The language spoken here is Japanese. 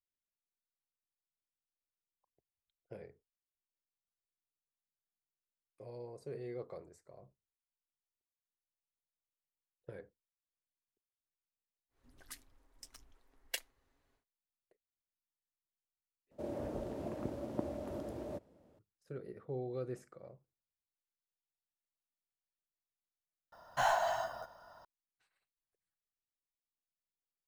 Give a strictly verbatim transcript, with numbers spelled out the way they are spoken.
はい。ああ、それ映画館ですか？はい。それ、え邦画ですか？